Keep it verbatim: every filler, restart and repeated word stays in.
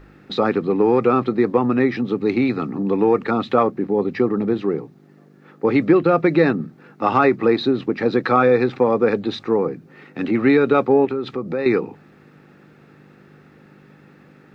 the sight of the Lord after the abominations of the heathen, whom the Lord cast out before the children of Israel. For he built up again the high places which Hezekiah his father had destroyed, and he reared up altars for Baal,